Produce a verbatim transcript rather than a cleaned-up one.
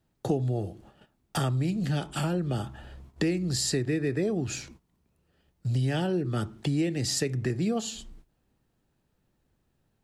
como a minha alma ten sede de Deus, mi alma tiene sed de Dios.